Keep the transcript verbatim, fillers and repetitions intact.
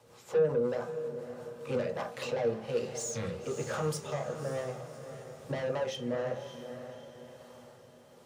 forming that, you know, that clay piece. Mm. It becomes part of my my emotion, my